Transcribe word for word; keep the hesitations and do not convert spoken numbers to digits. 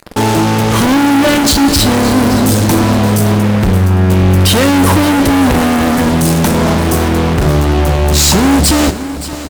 忽然之间天昏不暗，世界